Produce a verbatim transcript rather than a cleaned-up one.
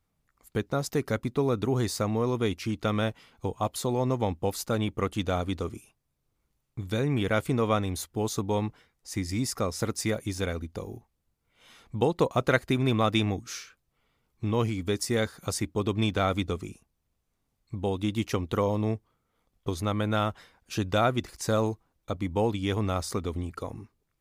V pätnástej kapitole druhej Samuelovej čítame o Absalónovom povstaní proti Dávidovi. Veľmi rafinovaným spôsobom si získal srdcia Izraelitov. Bol to atraktívny mladý muž. V mnohých veciach asi podobný Dávidovi. Bol dedičom trónu, to znamená, že Dávid chcel, aby bol jeho následovníkom.